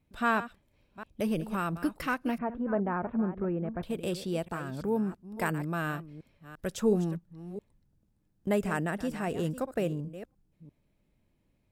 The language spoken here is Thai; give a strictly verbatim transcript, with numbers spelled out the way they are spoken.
ภาพได้เห็นความคึกคักนะคะที่บรรดารัฐมนตรีในประเทศเอเชียต่างร่วมกันมาประชุมในฐานะที่ไทยเองก็เป็น